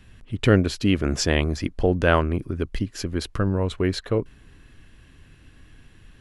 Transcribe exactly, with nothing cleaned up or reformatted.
He turned to Stephen, saying as he pulled down neatly the peaks of his primrose waistcoat,